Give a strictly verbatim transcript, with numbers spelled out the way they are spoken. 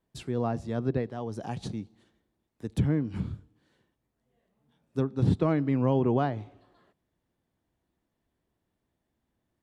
just realized the other day that was actually the tomb, the, the stone being rolled away.